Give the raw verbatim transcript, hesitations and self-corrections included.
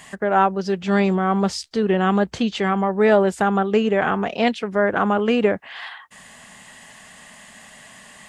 I was a dreamer. I'm a student. I'm a teacher. I'm a realist. I'm a leader. I'm an introvert. I'm a leader.